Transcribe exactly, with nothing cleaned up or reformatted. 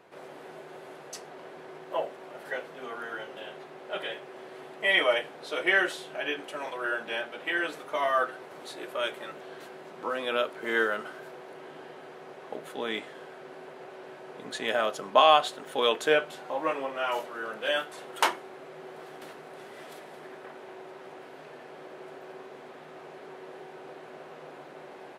Oh, I forgot to do a rear end dent. Okay. Anyway, so here's, I didn't turn on the rear end dent, but here's the card. Let's see if I can bring it up here and hopefully you can see how it's embossed and foil tipped. I'll run one now with rear end dent.